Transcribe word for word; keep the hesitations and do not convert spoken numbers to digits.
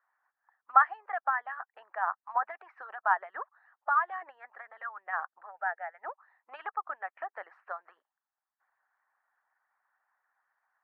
మహేంద్రపాల ఇంకా మొదటి శూరపాలలు పాలా నియంత్రణలో ఉన్న భూభాగాలను నిలుపుకున్నట్లు తెలుస్తోంది.